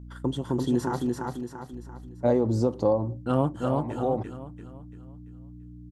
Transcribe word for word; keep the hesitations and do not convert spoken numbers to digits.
خمسة وخمسين اسعاف. ايوه بالظبط اه. اه اه هو اه